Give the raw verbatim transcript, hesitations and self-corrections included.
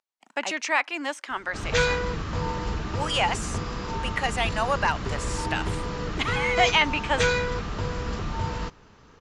But I, you're tracking this conversation. Well, yes, because I know about this stuff. And because